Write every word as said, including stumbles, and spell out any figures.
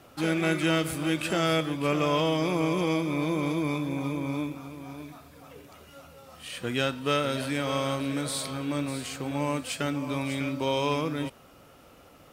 نجف به کربلا شاید بعضی ها مثل من و شما چندمین بار